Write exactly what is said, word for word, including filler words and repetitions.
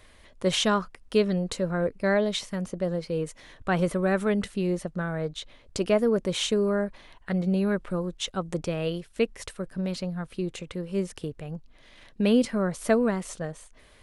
The shock given to her girlish sensibilities by his irreverent views of marriage, together with the sure and near approach of the day fixed for committing her future to his keeping, made her so restless